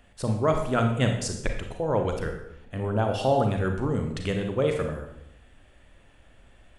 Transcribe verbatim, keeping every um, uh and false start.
Some rough young imps had picked a quarrel with her, and were now hauling at her broom to get it away from her.